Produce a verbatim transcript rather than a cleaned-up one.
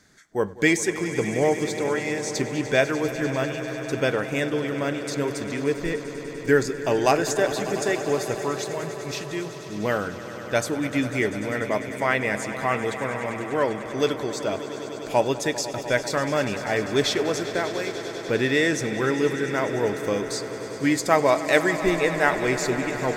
where basically the moral of the story is to be better with your money, to better handle your money, to know what to do with it. There's a lot of steps you can take. What's the first one you should do? Learn. That's what we do here. We learn about the finance, the economy, what's going on in the world, political stuff. Politics affects our money. I wish it wasn't that way, but it is, and we're living in that world, folks. We just talk about everything in that way so we can help